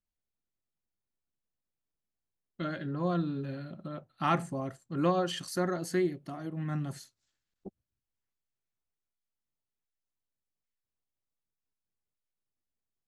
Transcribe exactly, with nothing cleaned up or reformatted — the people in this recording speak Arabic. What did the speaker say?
آه، اللي هو ال- آه، عارفه عارفه اللي هو الشخصية الرئيسية بتاع ايرون مان نفسه.